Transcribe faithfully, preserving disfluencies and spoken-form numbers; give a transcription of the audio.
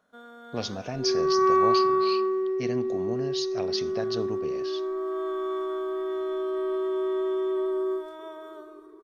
Les matances de gossos eren comunes a les ciutats europees.